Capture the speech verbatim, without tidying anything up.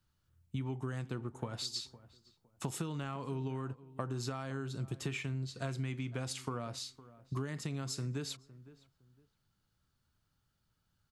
You will grant their requests. Fulfill now, O Lord, our desires and petitions as may be best for us, granting us in this